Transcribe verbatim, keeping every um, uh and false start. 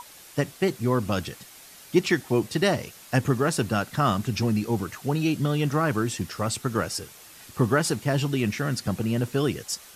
that fit your budget. Get your quote today at Progressive dot com to join the over twenty-eight million drivers who trust Progressive. Progressive Casualty Insurance Company and Affiliates.